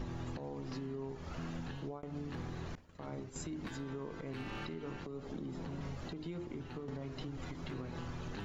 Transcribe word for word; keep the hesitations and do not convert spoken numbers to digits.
four zero one five six zero and date of birth is twentieth April nineteen fifty-one.